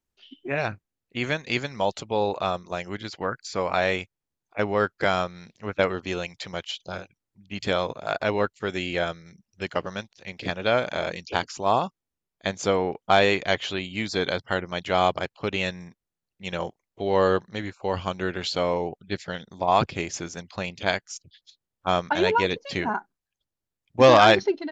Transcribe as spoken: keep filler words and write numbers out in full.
Yeah, even even multiple um, languages work. So I I work um, without revealing too much uh, detail. uh, I work for the um, the government in Canada uh, in tax law, and so I actually use it as part of my job. I put in, you know, four maybe four hundred or so different law cases in plain text, um, Are and you I allowed get to it do to. that? Well, Because I I was thinking